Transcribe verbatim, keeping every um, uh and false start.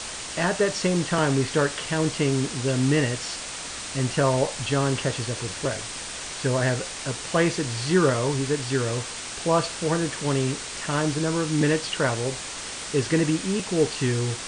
At that same time, we start counting the minutes until John catches up with Fred. So I have a place at zero, he's at zero, plus four hundred twenty times the number of minutes traveled is going to be equal to